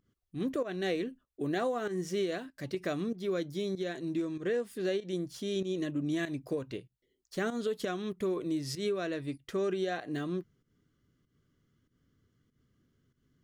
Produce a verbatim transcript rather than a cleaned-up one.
Mto wa Nile unaoanzia katika mji wa Jinja ndio mrefu zaidi nchini na duniani kote. Chanzo cha mto ni ziwa la Victoria na mto